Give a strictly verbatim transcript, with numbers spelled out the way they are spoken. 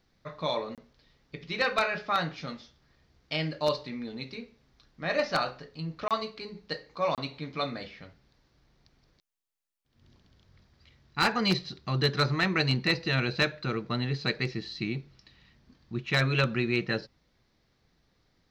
colon epithelial barrier functions and host immunity may result in chronic in colonic inflammation. Agonists of the transmembrane intestinal receptor guanylyl cyclase C, which I will abbreviate as